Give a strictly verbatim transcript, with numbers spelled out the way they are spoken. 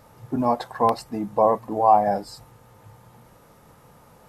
Do not cross the barbed wires.